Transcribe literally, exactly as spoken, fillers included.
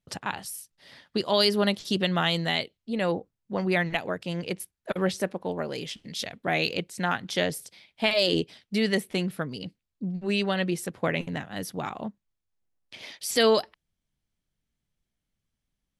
to us. We always want to keep in mind that, you know, when we are networking, it's a reciprocal relationship, right? It's not just, hey, do this thing for me. We want to be supporting them as well. So